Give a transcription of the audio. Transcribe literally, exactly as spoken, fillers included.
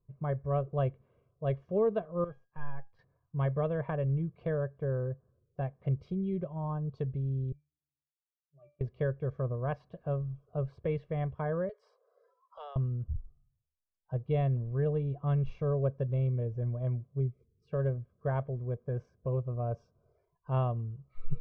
my brother, like, like for the Earth Act, my brother had a new character that continued on to be like his character for the rest of, of Space Vampirates. Um, again, really unsure what the name is, and, and we've sort of grappled with this, both of us. Um,